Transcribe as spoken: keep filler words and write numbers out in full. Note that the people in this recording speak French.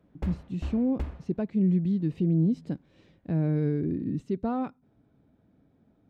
La prostitution, c'est pas qu'une lubie de féministes. Euh, c'est pas